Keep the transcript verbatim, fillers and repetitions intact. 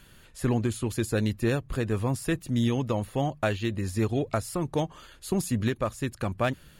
Selon des sources sanitaires, près de vingt-sept millions d'enfants âgés de zéro à cinq ans sont ciblés par cette campagne.